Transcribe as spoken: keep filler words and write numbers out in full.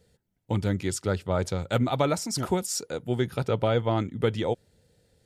Und dann geht's gleich weiter. Ähm, aber lass uns ja. kurz, äh, wo wir gerade dabei waren, über die